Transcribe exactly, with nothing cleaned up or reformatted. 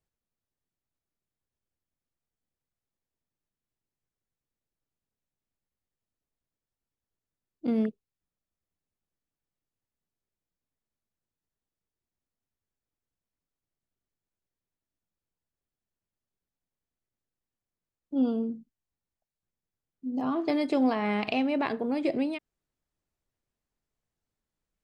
Ừ. Ừ. Đó cho nói chung là em với bạn cũng nói chuyện với nhau.